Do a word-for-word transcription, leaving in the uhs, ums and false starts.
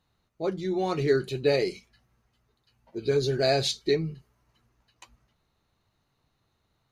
"What do you want here today?" the desert asked him.